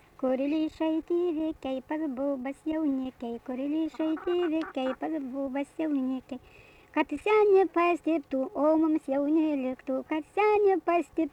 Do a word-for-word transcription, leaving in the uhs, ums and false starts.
Kurili šaitiri, kaip pats bubas jaunikiai, kurili šaitiri, kaip pats bubas jaunikiai. Kad seni pastiptų, o mums jau neliktų, kad seni pastiptų.